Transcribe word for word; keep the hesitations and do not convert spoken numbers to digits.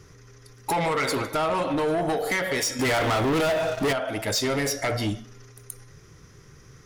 Como resultado, no hubo jefes de armadura de aplicaciones allí.